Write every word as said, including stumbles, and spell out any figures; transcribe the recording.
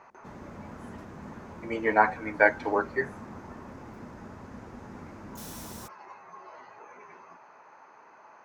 You mean you're not coming back to work here?